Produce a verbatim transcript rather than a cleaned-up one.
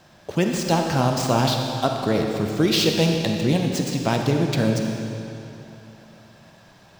Quince.com slash upgrade for free shipping and three sixty-five day returns